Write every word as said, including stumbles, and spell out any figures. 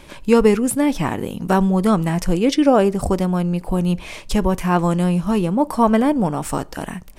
یا به روز نکرده ایم و مدام نتایجی را عاید خودمان می کنیم که با توانایی های ما کاملا منافات دارند.